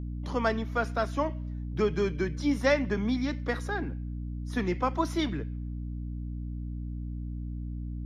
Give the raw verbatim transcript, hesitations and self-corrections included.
manifestation de, de, de dizaines, de milliers de personnes. Ce n'est pas possible.